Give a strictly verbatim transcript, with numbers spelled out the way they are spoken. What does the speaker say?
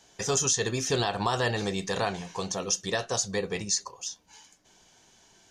Empezó su servicio en la Armada en el Mediterráneo contra los piratas berberiscos.